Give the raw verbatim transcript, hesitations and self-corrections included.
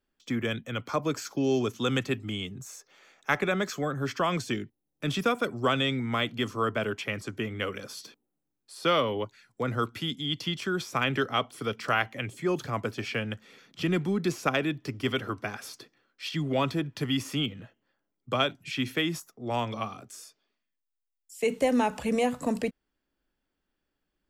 student in a public school with limited means. Academics weren't her strong suit, and she thought that running might give her a better chance of being noticed. So, when her P E teacher signed her up for the track and field competition, Jinibu decided to give it her best. She wanted to be seen. But she faced long odds. C'était ma première compétition.